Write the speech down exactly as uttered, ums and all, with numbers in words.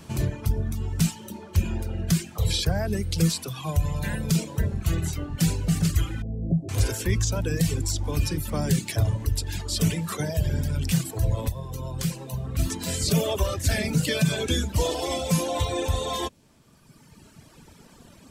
Av kärlek, lust och hat. Måste fixa dig ett Spotify-account så din själ kan få mat. Så vad tänker du på?